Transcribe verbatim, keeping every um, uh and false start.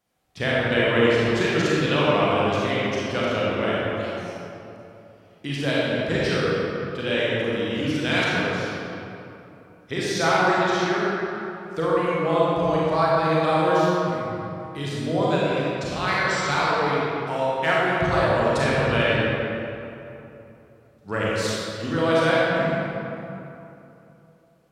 Tampa Bay Rays, what's interesting to know about this game, which is just underway, is that the pitcher today for the Houston Astros, his salary this year, thirty-one point five million dollars, is more than the entire salary of every player on the Tampa Bay Rays. You realize that?